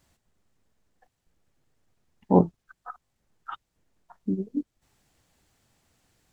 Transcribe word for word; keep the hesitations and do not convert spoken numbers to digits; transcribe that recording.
أوه.